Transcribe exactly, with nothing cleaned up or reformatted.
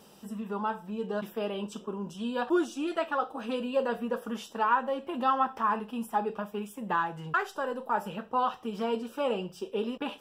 viver uma vida diferente por um dia, fugir daquela correria da vida frustrada e pegar um atalho, quem sabe, pra felicidade. A história do Quase Repórter já é diferente. Ele